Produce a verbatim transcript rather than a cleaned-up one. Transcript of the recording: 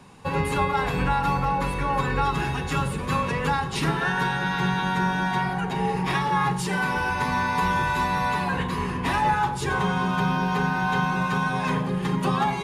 It's alright when I don't know what's going on. I just know that I tried, and I tried, and I tried.